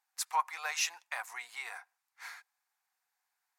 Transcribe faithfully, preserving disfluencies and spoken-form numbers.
its population every year.